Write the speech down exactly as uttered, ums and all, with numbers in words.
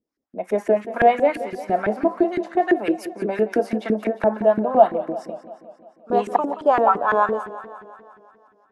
Na questão de pro exercício, né? Mas uma coisa de cada vez. Primeiro eu tô sentindo que ele tá me dando ânimo, assim. Mas como que é a, a